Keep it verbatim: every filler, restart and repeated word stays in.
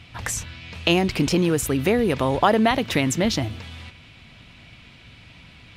and continuously variable automatic transmission.